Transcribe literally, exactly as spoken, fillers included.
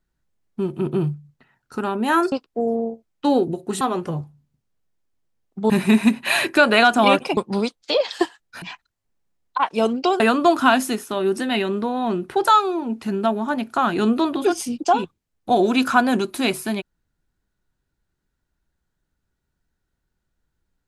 응, 응, 응. 그러면 그리고 또 먹고 싶 하나만 더. 뭐 그럼 내가 정할게. 뭐, 뭐 있지? 아, 연돈? 연돈 갈 수 있어. 요즘에 연돈 포장 된다고 하니까 연돈도 헐, 진짜? 솔직히 어, 우리 가는 루트에 있으니까